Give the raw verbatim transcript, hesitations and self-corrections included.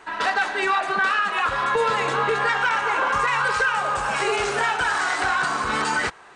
É das piores na área. Bullying, extravasem, sai do chão. Se extravasa.